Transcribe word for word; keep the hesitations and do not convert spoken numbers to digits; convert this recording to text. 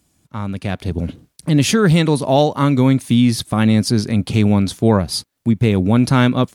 on the cap table. And Assure handles all ongoing fees, finances, and K ones for us. We pay a one-time upfront